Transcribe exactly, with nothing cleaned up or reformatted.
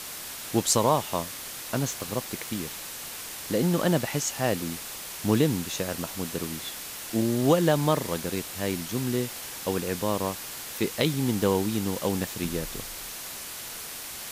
وبصراحة أنا استغربت كثير، لأنه أنا بحس حالي ملم بشعر محمود درويش، ولا مرة قريت هاي الجملة أو العبارة في أي من دواوينه أو نثرياته.